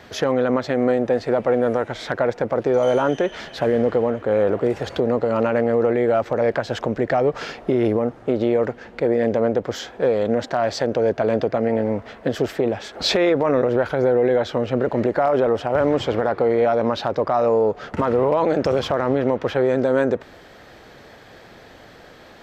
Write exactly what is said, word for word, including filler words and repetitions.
En la máxima intensidad para intentar sacar este partido adelante, sabiendo que, bueno, que lo que dices tú, ¿no? Que ganar en Euroliga fuera de casa es complicado, y bueno, y Gior, que evidentemente pues, eh, no está exento de talento también en, en sus filas. Sí, bueno, los viajes de Euroliga son siempre complicados, ya lo sabemos. Es verdad que hoy además ha tocado madrugón, entonces ahora mismo pues evidentemente